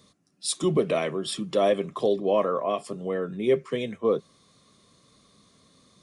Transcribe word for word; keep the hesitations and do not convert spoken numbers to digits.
Scuba divers who dive in cold water often wear neoprene hoods.